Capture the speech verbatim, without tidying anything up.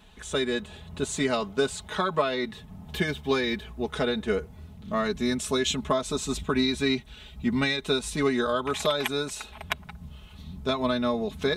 Excited to see how this carbide tooth blade will cut into it. Alright, the installation process is pretty easy. You may have to see what your arbor size is. That one I know will fit.